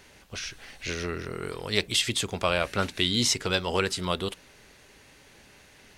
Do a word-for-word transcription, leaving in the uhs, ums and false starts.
Je, je, je, il suffit de se comparer à plein de pays, c'est quand même relativement à d'autres.